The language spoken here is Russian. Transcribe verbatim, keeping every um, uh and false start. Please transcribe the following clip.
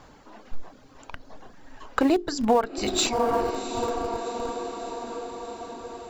клип с бортич